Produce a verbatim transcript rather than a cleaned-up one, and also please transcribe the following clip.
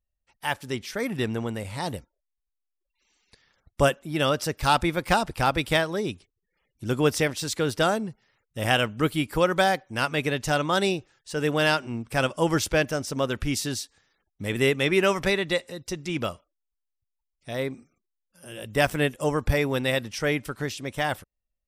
after they traded him than when they had him. But, you know, it's a copy of a copy, copycat league. You look at what San Francisco's done. They had a rookie quarterback, not making a ton of money, so they went out and kind of overspent on some other pieces. Maybe they maybe it overpaid to, to Debo. Okay, a definite overpay when they had to trade for Christian McCaffrey.